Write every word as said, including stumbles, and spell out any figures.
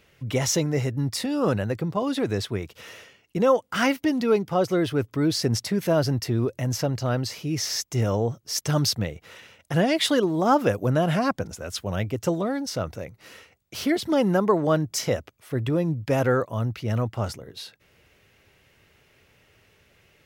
guessing the hidden tune and the composer this week. You know, I've been doing Puzzlers with Bruce since two thousand two, and sometimes he still stumps me. And I actually love it when that happens. That's when I get to learn something. Here's my number one tip for doing better on piano puzzlers.